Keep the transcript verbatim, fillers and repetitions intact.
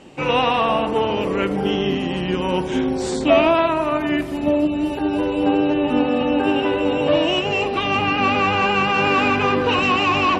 Amore mio, sei tu. Canta,